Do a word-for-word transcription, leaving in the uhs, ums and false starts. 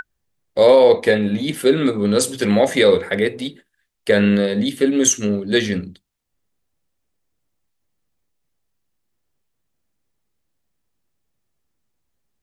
اه كان ليه فيلم بمناسبة المافيا والحاجات دي. كان ليه فيلم اسمه ليجند.